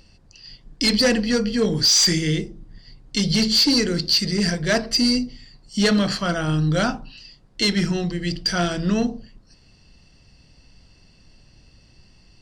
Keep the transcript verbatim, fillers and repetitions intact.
ibyo ari byo byose igiciro kiri hagati y'amafaranga ibihumbi bitanu